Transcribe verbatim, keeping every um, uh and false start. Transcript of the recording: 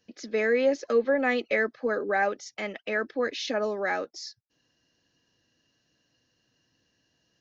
Its various overnight airport routes and airport shuttle routes.